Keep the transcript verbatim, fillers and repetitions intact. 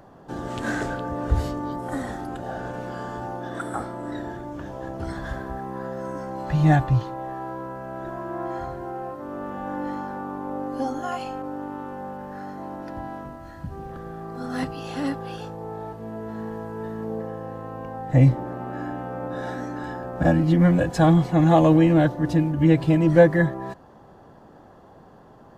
Be happy. Will I? Will I be happy? Hey. Maddie, do you remember that time on Halloween when I pretended to be a candy beggar?